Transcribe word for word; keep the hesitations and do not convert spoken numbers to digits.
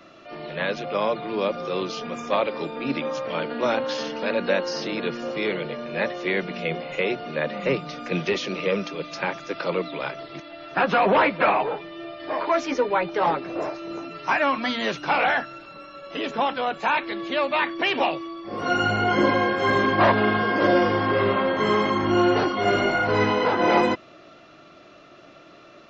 And as it all grew up, those methodical beatings by blacks planted that seed of fear in him. And that fear became hate, and that hate conditioned him to attack the color black. That's a white dog. Of course he's a white dog. I don't mean his color. He's going to attack and kill black people.